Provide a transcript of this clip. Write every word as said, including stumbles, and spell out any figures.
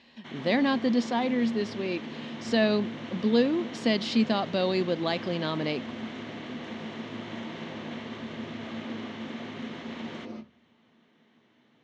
They're not the deciders this week. So Blue said she thought Bowie would likely nominate